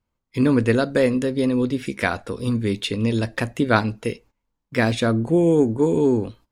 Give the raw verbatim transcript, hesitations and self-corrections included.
Il nome della band viene modificato invece nell'accattivante "Gaja Goo Goo".